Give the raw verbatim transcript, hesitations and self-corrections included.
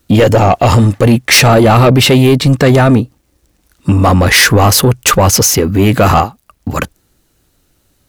यदा अहं परीक्षायाः विषये चिन्तयामि, मम श्वासोच्छ्वासस्य वेगः वर्धते।